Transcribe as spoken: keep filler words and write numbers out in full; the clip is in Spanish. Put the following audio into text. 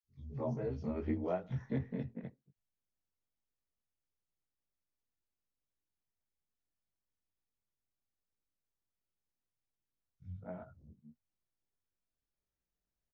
No, ¿ves? No es igual. Ah,